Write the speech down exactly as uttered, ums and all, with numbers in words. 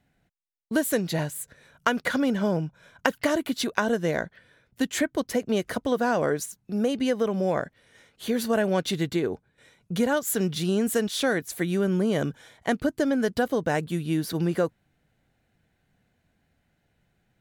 Listen, Jess, I'm coming home. I've got to get you out of there. The trip will take me a couple of hours, maybe a little more. Here's what I want you to do. Get out some jeans and shirts for you and Liam and put them in the duffel bag you use when we go